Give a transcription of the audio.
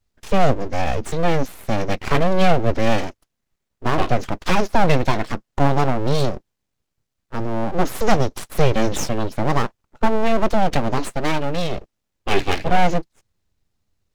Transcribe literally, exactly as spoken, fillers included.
生部で、いちねん生で仮入部で、なんていうんですか、体操着みたいな格好なのに、あの、もうすでにきつい練習なんですよ。まだ、本入部届も出してないのに、とりあえず、